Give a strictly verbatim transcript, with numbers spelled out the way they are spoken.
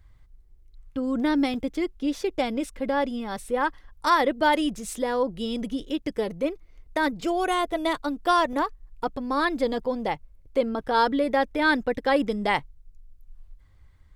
Tournament च किश tennis खढारियें आसेआ हर बारी जिसलै ओह् गेंद गी हिट करदे न तां जोरै कन्नै हंकारना अपमानजनक होंदा ऐ ते मकाबले दा ध्यान भटकाई दिंदा ऐ।